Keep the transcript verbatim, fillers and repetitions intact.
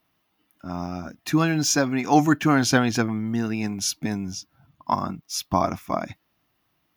Uh, two hundred seventy over two hundred seventy-seven million spins on Spotify.